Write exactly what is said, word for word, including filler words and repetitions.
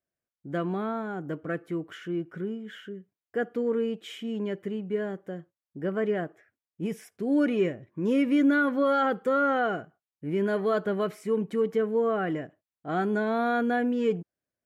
Дома да протекшие крыши, которые чинят ребята, говорят: история не виновата, виновата во всем тетя Валя, она на медь